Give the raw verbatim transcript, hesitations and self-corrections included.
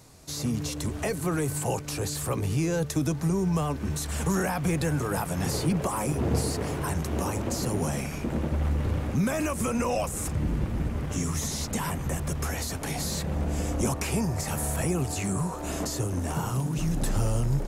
Siege to every fortress from here to the Blue Mountains. Rabid and ravenous, he bites and bites away. Men of the North, you stand at the precipice. Your kings have failed you, so now you turn